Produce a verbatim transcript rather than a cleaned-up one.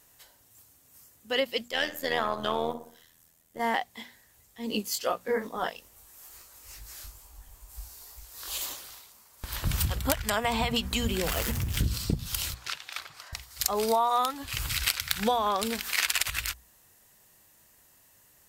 But if it does, then I'll know that I need stronger mind. I'm putting on a heavy duty one. A long, long